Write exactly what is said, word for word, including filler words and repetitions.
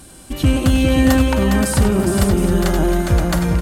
ke iya masoya.